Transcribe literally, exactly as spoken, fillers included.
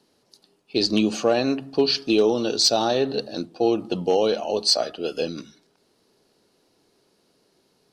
His new friend pushed the owner aside and pulled the boy outside with him.